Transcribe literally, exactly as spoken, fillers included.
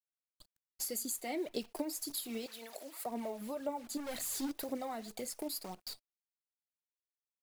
Ce système est constitué d'une roue formant volant d'inertie tournant à vitesse constante.